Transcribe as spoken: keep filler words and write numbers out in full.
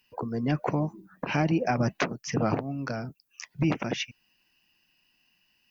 kumenya ko hari Abatutsi bahunga bifashishije